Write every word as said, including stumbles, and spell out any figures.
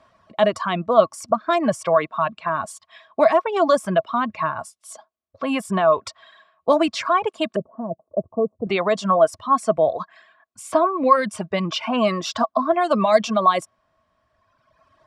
Edit Time Books Behind the Story podcast, wherever you listen to podcasts. Please note, while we try to keep the text as close to the original as possible, some words have been changed to honor the marginalized